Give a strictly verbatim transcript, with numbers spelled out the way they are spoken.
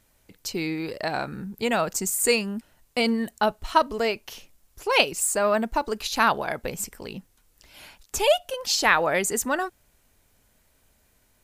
to, um, you know, to sing in a public place. So in a public shower, basically. Taking showers is one of